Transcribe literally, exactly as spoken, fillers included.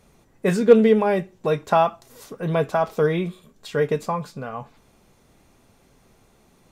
Is it going to be my like top in my top three Stray Kids songs? No.